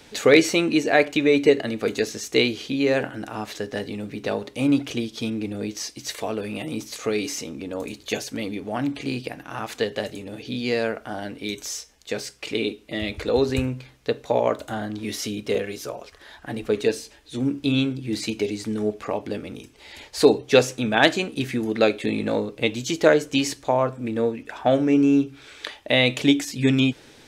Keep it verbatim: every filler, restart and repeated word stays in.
tracing is activated, and if I just stay here, and after that, you know, without any clicking, you know, it's it's following and it's tracing, you know, it's just maybe one click, and after that, you know, here, and it's just click uh, closing the part, and you see the result. And if I just zoom in, you see there is no problem in it. So just imagine if you would like to, you know, uh, digitize this part, you know, how many uh, clicks you need.